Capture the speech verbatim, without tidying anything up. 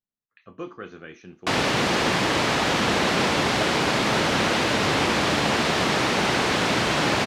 A book reservation for